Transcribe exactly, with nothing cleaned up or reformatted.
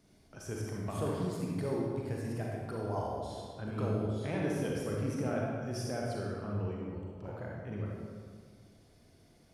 assists combined. So he's the GOAT because he's got the goals. I mean, goals. And assists. Like, he's got, his stats are unbelievable. But okay. Anyway.